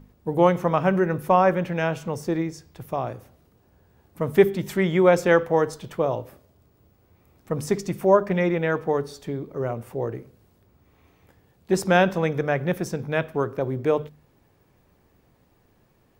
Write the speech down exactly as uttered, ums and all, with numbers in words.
We're going from one hundred five international cities to five, from fifty-three U S airports to twelve, from sixty-four Canadian airports to around forty. Dismantling the magnificent network that we built